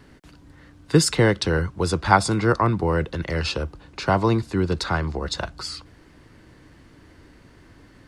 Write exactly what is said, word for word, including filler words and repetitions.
This character was a passenger on board an airship traveling through the time vortex.